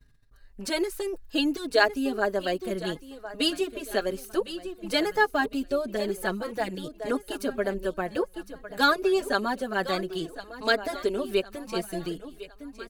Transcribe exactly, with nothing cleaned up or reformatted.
జనసంఘ్ హిందూ జాతీయవాద వైఖరిని బీజేపీ సవరిస్తూ, జనతా పార్టీతో దాని సంబంధాన్ని నొక్కి చెప్పడంతో పాటు గాంధీయ సమాజవాదానికి మద్దతును వ్యక్తం చేసింది.